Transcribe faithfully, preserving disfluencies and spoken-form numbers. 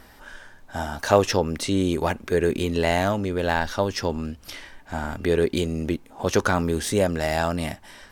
เข้าชมที่วัดเบโดอินแล้วมีเวลาเข้าชมเบโดอินโฮโชคังมิวเซียมแล้วเนี่ย